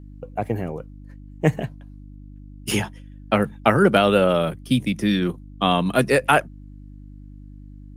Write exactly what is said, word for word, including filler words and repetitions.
I can handle it. Yeah, I, I heard about uh Keithy too. Um, I, I